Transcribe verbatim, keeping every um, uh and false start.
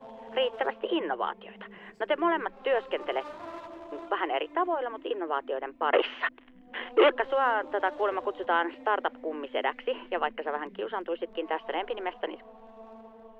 riittävästi innovaatioita. No te molemmat työskentelette vähän eri tavoilla, mutta innovaatioiden parissa. Ilkka, sua tätä kuulemma kutsutaan startup-kummisedäksi, ja vaikka sä vähän kiusaantuisitkin tästä lempinimestä, niin